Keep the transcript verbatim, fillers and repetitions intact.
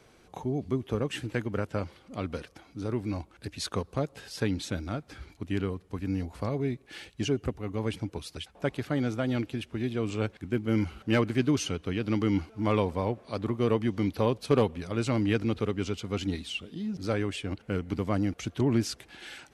Był to rok świętego brata Alberta. Zarówno episkopat, Sejm, Senat podjęli odpowiednie uchwały i żeby propagować tą postać. Takie fajne zdanie on kiedyś powiedział, że gdybym miał dwie dusze, to jedno bym malował, a drugo robiłbym to, co robię. Ale że mam jedno, to robię rzeczy ważniejsze. I zajął się budowaniem przytulisk.